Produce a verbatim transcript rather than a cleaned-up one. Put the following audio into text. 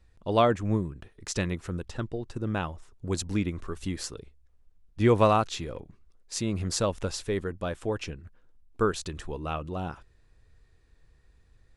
A large wound, extending from the temple to the mouth, was bleeding profusely. Diavolaccio, seeing himself thus favored by fortune, burst into a loud laugh.